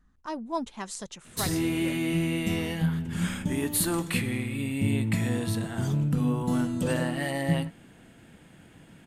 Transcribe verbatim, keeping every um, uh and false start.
I won't have such a fright. Dear, it's okay, 'cause I'm going back.